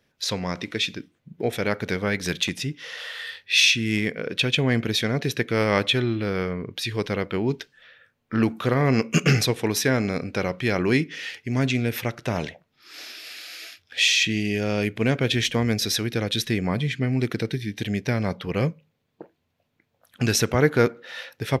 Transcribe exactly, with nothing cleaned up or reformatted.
somatică și oferea câteva exerciții și ceea ce m-a impresionat este că acel psihoterapeut lucra în, sau folosea în, în terapia lui imaginile fractale. Și uh, îi punea pe acești oameni să se uite la aceste imagini și mai mult decât atât îi trimitea în natură, unde se pare că, de fapt,